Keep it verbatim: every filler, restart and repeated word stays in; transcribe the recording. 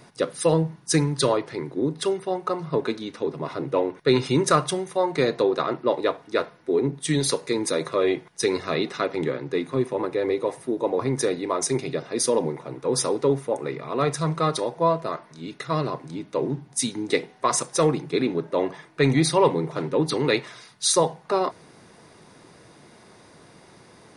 日方正在評估中方今後嘅意圖同埋行動，並譴責中方嘅導彈落入日本專屬經濟區。正喺太平洋地區訪問嘅美國副國務卿謝爾曼星期日喺所羅門群島首都霍尼亞拉參加咗瓜達爾卡納爾島戰役八十週年紀念活動，並與所羅門群島總理索加